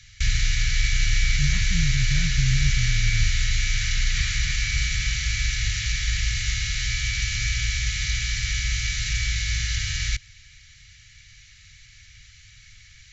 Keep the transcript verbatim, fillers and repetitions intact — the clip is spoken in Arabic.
الأحسن المسلسلات خليها